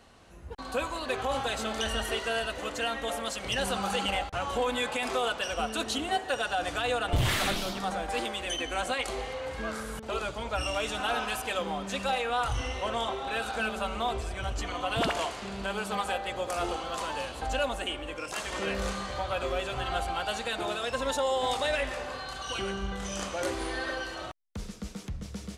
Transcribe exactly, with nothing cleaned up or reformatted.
ということで今回紹介させていただいたこちらのトーストマシン、皆さんもぜひね、あの購入検討だったりとかちょっと気になった方はね、概要欄にリンク貼っておきますので、ぜひ見てみてください。ということで今回の動画は以上になるんですけども、次回はこのプレイヤーズクラブさんの実業団チームの方々とダブルスマスやっていこうかなと思いますので、そちらもぜひ見てくださいということで、今回の動画は以上になります。また次回の動画でお会いいたしましょう。バイバイバイバイバイバイ。